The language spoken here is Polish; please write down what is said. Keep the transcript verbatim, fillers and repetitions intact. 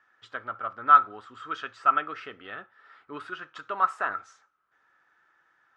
tak naprawdę na głos, usłyszeć samego siebie i usłyszeć, czy to ma sens.